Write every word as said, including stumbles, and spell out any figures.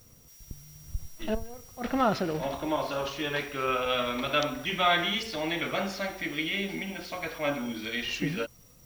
Alors, on recommence alors. On recommence. Alors, je suis avec euh, Madame Dubin-Alice. On est le vingt-cinq février mille neuf cent quatre-vingt-douze et je suis à